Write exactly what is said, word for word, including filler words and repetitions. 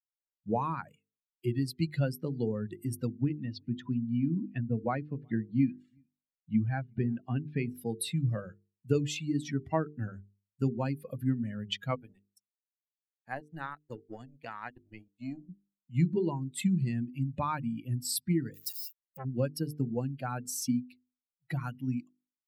Why? It is because the Lord is the witness between you and the wife of your youth. You have been unfaithful to her, though she is your partner, the wife of your marriage covenant. Has not the one God made you? You belong to him in body and spirit. And what does the one God seek? Godly